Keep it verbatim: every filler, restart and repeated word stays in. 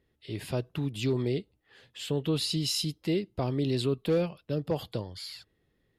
et Fatou Diome sont aussi cités parmi les auteurs d'importance.